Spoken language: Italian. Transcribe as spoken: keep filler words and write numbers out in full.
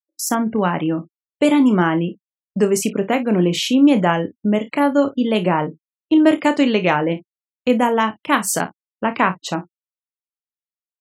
santuario per animali, dove si proteggono le scimmie dal mercado ilegal, il mercato illegale, e dalla caza, la caccia.